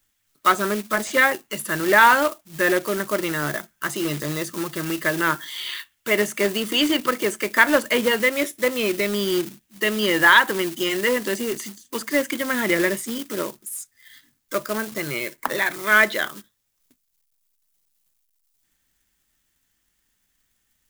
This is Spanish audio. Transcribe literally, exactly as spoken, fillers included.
pásame el parcial, está anulado, dale con la coordinadora. Así, ¿me entiendes? Como que muy calmada. Pero es que es difícil porque es que, Carlos, ella es de mi, de mi, de mi, de mi edad, ¿me entiendes? Entonces, si, si vos crees que yo me dejaría hablar así, pero pues, toca mantener la raya.